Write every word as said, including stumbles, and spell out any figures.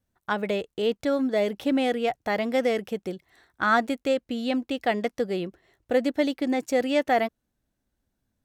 അവിടെ ഏറ്റവും ദൈർഘ്യമേറിയ തരംഗദൈർഘ്യത്തിൽ ആദ്യത്തെ പിഎംടി കണ്ടെത്തുകയും പ്രതിഫലിക്കുന്ന ചെറിയ തരംഗദൈർഘ്യമുള്ള